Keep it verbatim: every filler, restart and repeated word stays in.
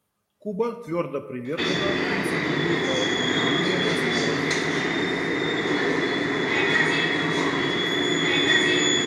Куба твердо привержена принципу мирного урегулирования споров.